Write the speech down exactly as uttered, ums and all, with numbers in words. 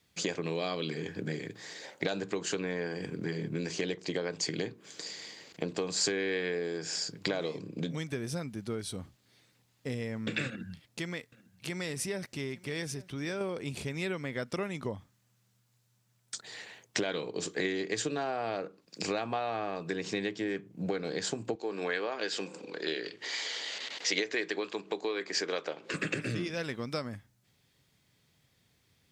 energías renovables, de grandes producciones de, de energía eléctrica acá en Chile. Entonces, claro. Muy, muy interesante todo eso. Eh, ¿qué, me, ¿Qué me decías que, que habías estudiado? ¿Ingeniero mecatrónico? Claro, eh, es una rama de la ingeniería que, bueno, es un poco nueva. Es un, eh, si quieres te, te cuento un poco de qué se trata. Sí, dale, contame.